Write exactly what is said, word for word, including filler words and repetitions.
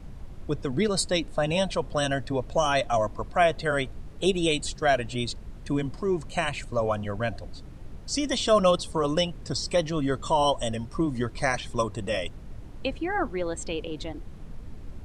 with the Real Estate Financial Planner to apply our proprietary eighty-eight strategies to improve cash flow on your rentals. See the show notes for a link to schedule your call and improve your cash flow today. If you're a real estate agent,